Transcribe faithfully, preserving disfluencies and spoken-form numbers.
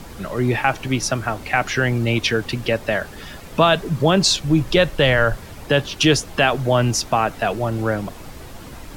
or you have to be somehow capturing nature to get there. But once we get there, that's just that one spot, that one room.